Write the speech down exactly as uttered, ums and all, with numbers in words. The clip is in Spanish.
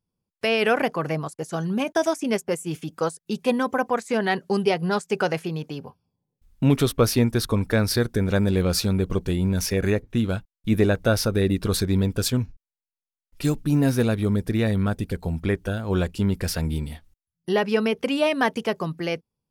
Pero recordemos que son métodos inespecíficos y que no proporcionan un diagnóstico definitivo. Muchos pacientes con cáncer tendrán elevación de proteína C reactiva y de la tasa de eritrosedimentación. ¿Qué opinas de la biometría hemática completa o la química sanguínea? La biometría hemática completa